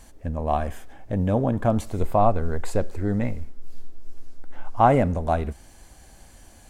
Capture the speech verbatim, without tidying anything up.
in the life, and no one comes to the Father except through me. I am the light of